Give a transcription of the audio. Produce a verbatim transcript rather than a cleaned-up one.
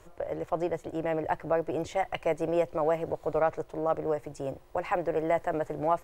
لفضيلة الإمام الأكبر بإنشاء أكاديمية مواهب وقدرات للطلاب الوافدين، والحمد لله تمت الموافقة